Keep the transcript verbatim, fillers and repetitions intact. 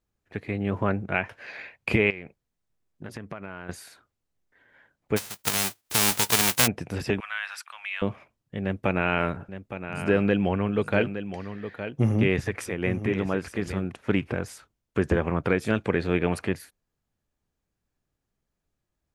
pequeño Juan, ah, que las empanadas, pues son son un poco limitantes. No sé si alguna vez has comido en la empanada La de empanada donde el mono, un de local, donde el mono, un local, Ujú. que es excelente, lo que es malo es que son excelente. fritas, pues de la forma tradicional, por eso digamos que es